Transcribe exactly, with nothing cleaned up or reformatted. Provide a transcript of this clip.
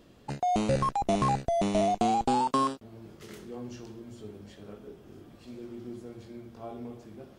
Yanlış olduğunu söylemiş herhalde. İkindi bir gözlemcinin talimatıyla